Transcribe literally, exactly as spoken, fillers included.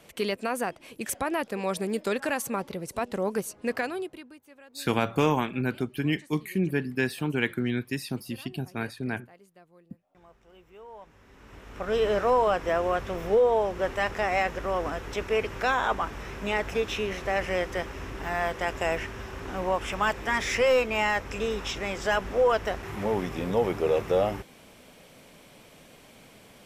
Ce rapport n'a obtenu aucune validation de la communauté scientifique internationale. Природа, вот Волга такая огромная, теперь Кама, не отличишь даже это такая же. В общем, отношения отличные, забота. Мы увидели новые города.